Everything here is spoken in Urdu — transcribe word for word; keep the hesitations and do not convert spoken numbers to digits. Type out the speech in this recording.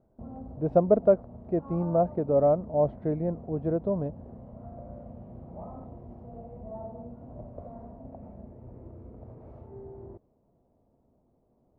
دسمبر تک کے تین ماہ کے دوران آسٹریلین اجرتوں میں